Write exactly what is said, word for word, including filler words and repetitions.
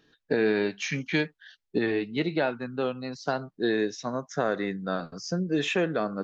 E, çünkü e, yeri geldiğinde örneğin sen e, sanat tarihindensin. E, şöyle anlatayım.